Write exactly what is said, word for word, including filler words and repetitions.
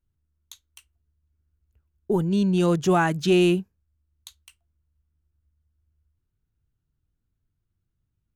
Òní ni ọjọ́ Ajé.